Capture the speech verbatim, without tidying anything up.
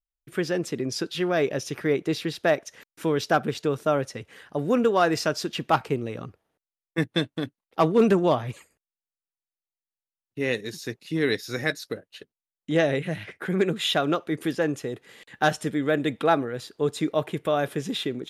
presented in such a way as to create disrespect for established authority. I wonder why this had such a backing, Leon. I wonder why. Yeah, it's a curious, it's a head scratcher. Yeah, yeah. Criminals shall not be presented as to be rendered glamorous or to occupy a position which